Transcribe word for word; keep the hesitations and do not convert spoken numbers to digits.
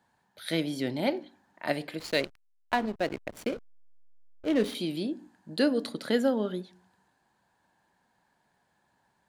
prévisionnel avec le seuil à ne pas dépasser et le suivi de votre trésorerie.